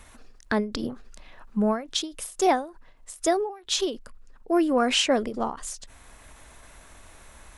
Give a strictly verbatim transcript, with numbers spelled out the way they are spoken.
Undie. More cheek still, still more cheek, or you are surely lost.